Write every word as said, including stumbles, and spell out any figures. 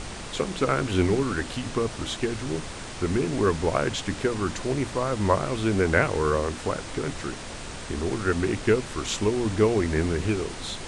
Sometimes, in order to keep up the schedule, the men were obliged to cover twenty-five miles in an hour on flat country in order to make up for slower going in the hills.